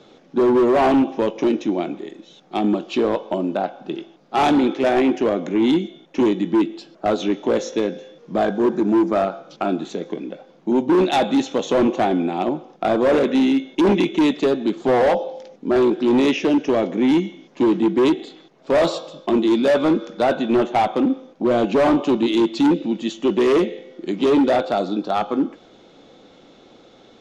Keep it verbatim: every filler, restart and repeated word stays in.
They will run for twenty-one days and mature on that day. I'm inclined to agree to a debate as requested by both the mover and the seconder. We've been at this for some time now. I've already indicated before my inclination to agree to a debate. First, on the eleventh, that did not happen. We adjourned to the eighteenth, which is today. Again, that hasn't happened.